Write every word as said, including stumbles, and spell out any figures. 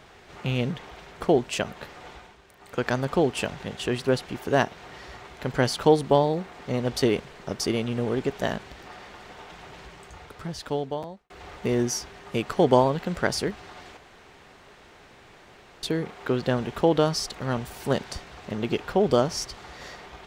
and cold chunk. Click on the cold chunk and it shows you the recipe for that. Compressed coal ball and obsidian. Obsidian, you know where to get that. Compressed coal ball is a coal ball and a compressor. It goes down to coal dust around flint. And to get coal dust,